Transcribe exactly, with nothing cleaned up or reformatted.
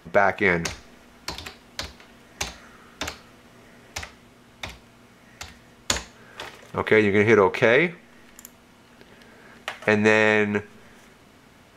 back in. Okay, you're going to hit OK. And then